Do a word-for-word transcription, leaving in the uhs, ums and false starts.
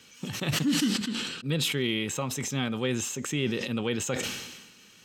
Ministry, Psalm sixty-nine, the way to succeed and the way to suck.